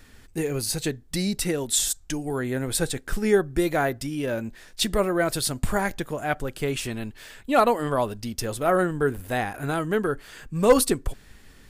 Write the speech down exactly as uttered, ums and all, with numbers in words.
it was such a detailed story, and it was such a clear, big idea, and she brought it around to some practical application. And, you know, I don't remember all the details, but I remember that. And I remember most important,